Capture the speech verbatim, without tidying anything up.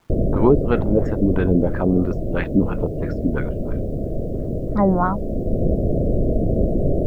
Größere Teilzeitmodelle in der Command ist vielleicht noch etwas flexibler gestaltet. Oh wow.